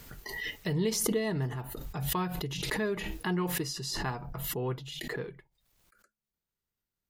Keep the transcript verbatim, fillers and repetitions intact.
Enlisted airmen have a five-digit code and officers have a four-digit code.